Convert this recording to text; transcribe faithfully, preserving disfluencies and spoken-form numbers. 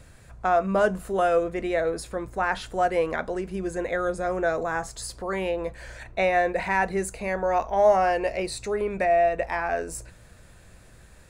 uh, mud flow videos from flash flooding. I believe he was in Arizona last spring and had his camera on a stream bed as